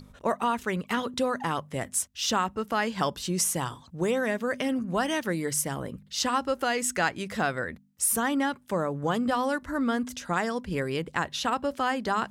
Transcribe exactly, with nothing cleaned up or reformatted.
or offering outdoor outfits, Shopify helps you sell. Wherever and whatever you're selling, Shopify's got you covered. Sign up for a one dollar per month trial period at shopify dot